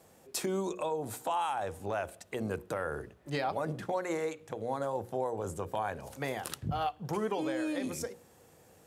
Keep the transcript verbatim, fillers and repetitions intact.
two oh five left in the third. Yeah. one twenty-eight to one oh four was the final. Man, uh, brutal there. It was,